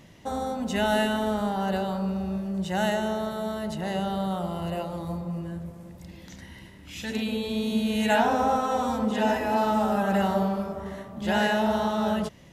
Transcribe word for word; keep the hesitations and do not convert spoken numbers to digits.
Jaya Ram, Jaya Jaya Ram, Shri Ram, Jaya Ram, Jaya